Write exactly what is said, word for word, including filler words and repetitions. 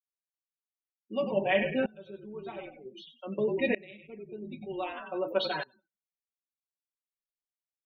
La coberta és a dues aigües, amb el carener perpendicular a la façana.